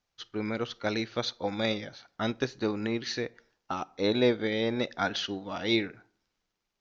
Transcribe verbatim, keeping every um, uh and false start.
los primeros califas omeyas antes de unirse a Ibn al-Zubayr.